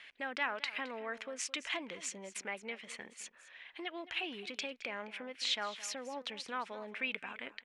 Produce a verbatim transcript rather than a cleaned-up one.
No doubt Kenilworth was stupendous in its magnificence, and it will pay you to take down from its shelf Sir Walter's novel and read about it.